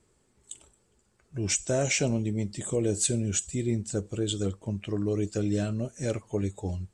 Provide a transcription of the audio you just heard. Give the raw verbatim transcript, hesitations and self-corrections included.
L'Ustascia non dimenticò le azioni ostili intraprese dal controllore italiano Ercole Conti.